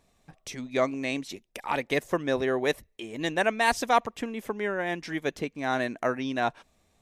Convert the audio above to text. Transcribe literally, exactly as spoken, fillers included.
Two young names you got to get familiar with in, and then a massive opportunity for Mira Andreeva taking on an Arina